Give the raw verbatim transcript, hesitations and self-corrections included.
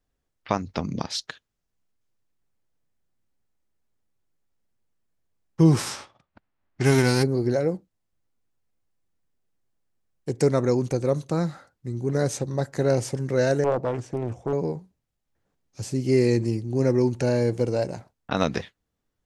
Phantom Mask. Uf, creo que lo tengo claro. Esta es una pregunta trampa. Ninguna de esas máscaras son reales o aparecen en el juego. Así que ninguna pregunta es verdadera. Ándate.